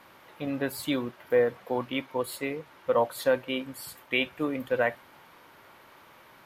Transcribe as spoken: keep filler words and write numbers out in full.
In the suite, where Cody Posey, Rockstar Games, Take-Two Interactive